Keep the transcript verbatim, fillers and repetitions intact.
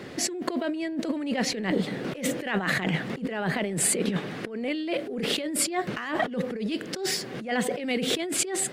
Es un copamiento comunicacional, es trabajar y trabajar en serio, ponerle urgencia a los proyectos y a las emergencias